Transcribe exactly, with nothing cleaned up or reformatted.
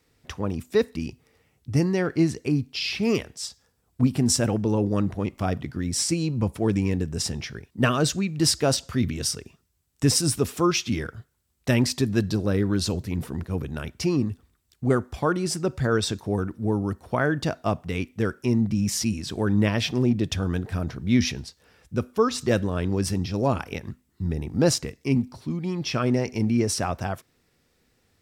twenty fifty, then there is a chance we can settle below one point five degrees C before the end of the century. Now, as we've discussed previously, this is the first year, thanks to the delay resulting from covid nineteen, where parties of the Paris Accord were required to update their N D Cs, or nationally determined contributions. The first deadline was in July, and many missed it, including China, India, South Africa.